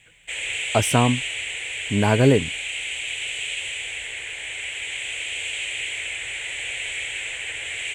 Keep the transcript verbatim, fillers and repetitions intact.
Assam, Nagaland,